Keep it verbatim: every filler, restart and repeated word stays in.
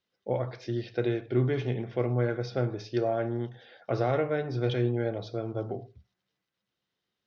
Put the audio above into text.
O akcích tedy průběžně informuje ve svém vysílání a zároveň zveřejňuje na svém webu.